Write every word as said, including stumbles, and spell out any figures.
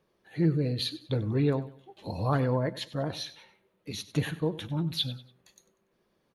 Who is the real Ohio Express is difficult to answer.